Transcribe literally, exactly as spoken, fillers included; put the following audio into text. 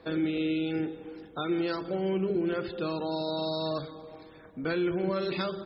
أم يقولون افتراه بل هو الحق